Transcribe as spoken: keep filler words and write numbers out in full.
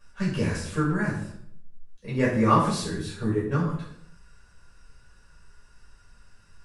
I gasped for breath, and yet the officers heard it not.